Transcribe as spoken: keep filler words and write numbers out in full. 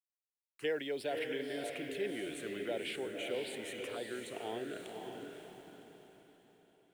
K R D O's afternoon news continues, and we've got a short show, C C Tigers on